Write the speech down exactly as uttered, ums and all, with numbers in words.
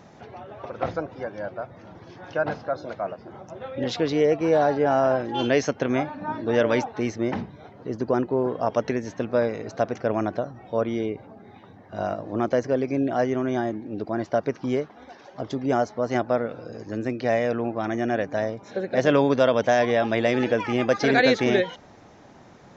प्रदर्शन किया गया था, क्या निष्कर्ष निकाला सर? निष्कर्ष ये है कि आज जो नए सत्र में दो हज़ार बाईस तेईस में इस दुकान को आपात स्थल पर स्थापित करवाना था और ये होना था इसका, लेकिन आज इन्होंने यहाँ दुकान स्थापित की है। अब चूँकि आसपास यहाँ पर जनसंख्या है, लोगों को आना जाना रहता है, ऐसे लोगों के द्वारा बताया गया, महिलाएं भी निकलती हैं, बच्चे भी निकलते हैं।